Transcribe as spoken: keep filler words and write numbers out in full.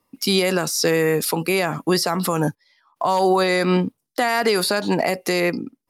de ellers øh, fungerer ude i samfundet. Og øh, der er det jo sådan, at øh,